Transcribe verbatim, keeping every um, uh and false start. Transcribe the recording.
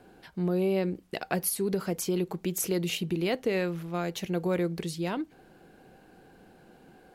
Мы отсюда хотели купить следующие билеты в Черногорию к друзьям.